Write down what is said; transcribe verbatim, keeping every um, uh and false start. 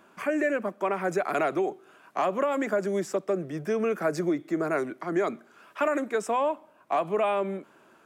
할례를 받거나 하지 않아도 아브라함이 가지고 있었던 믿음을 가지고 있기만 하면 하나님께서 아브라함